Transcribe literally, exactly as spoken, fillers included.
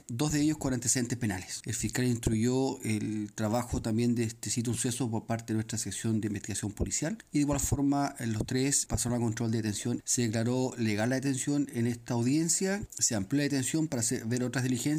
dos de ellos con antecedentes penales. El fiscal instruyó el trabajo también de este sitio de suceso por parte de nuestra sección de investigación policial y de igual forma los tres pasaron a control de detención. Se declaró legal la detención en esta audiencia, se amplió la detención para hacer, ver otras diligencias